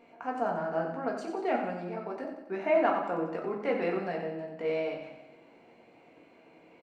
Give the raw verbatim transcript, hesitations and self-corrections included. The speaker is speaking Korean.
하잖아. 난 몰라. 친구들이랑 그런 얘기 하거든? 왜 해외 나갔다 올 때, 올 때 메로나 이랬는데,